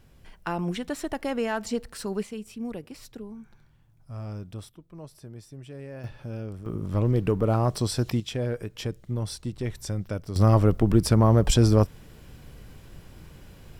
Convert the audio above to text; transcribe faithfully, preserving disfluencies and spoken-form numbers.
A můžete se také vyjádřit k souvisejícímu registru? Dostupnost si myslím, že je velmi dobrá, co se týče četnosti těch center. To znamená, v republice máme přes